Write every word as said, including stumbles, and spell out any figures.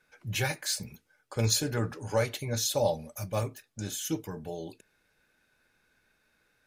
Jackson considered writing a song about the Super Bowl.